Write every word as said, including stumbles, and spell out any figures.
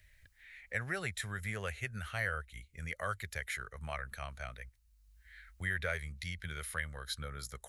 and really to reveal a hidden hierarchy in the architecture of modern compounding. We are diving deep into the frameworks known as the